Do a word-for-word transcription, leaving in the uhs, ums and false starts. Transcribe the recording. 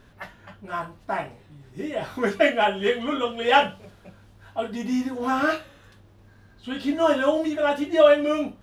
งานแต่งเฮียไม่ใช่งานเลี้ยงรุ่นโรงเรียนเอาดีๆดีวะช่วยคิดหน่อยเร็วมีเวลาทีเดียวเองมึง